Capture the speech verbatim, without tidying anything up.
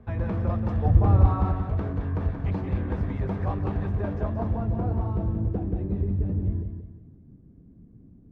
Eine Stadt hochfahren. Ich nehme es, wie es kommt, und ist der Job auch manchmal hart.